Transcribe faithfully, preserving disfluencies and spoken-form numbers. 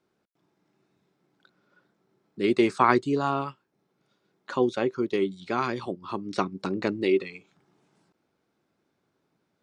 你哋快啲啦!舅仔佢哋而家喺紅磡站等緊你哋